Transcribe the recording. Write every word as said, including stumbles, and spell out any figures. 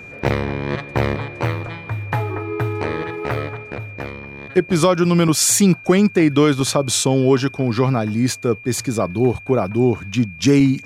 Episódio número cinquenta e dois do Sabe Som, hoje com o jornalista, pesquisador, curador, D J